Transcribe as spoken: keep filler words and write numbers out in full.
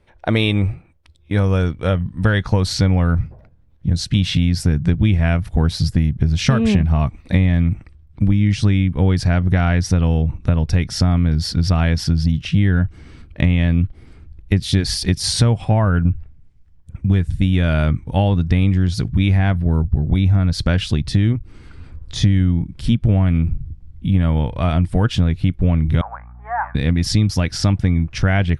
I mean, you know, a, a very close similar, you know, species that, that we have, of course, is the is a sharp mm. shin hawk, and we usually always have guys that'll that'll take some as as I S As each year, and it's just it's so hard with the uh, all the dangers that we have where where we hunt, especially too, to keep one, you know, uh, unfortunately keep one going. Yeah. I mean, it seems like something tragic